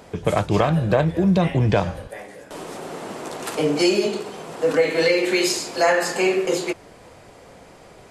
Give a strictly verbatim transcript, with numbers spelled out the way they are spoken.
peraturan dan undang-undang. Indeed, the regulatory landscape is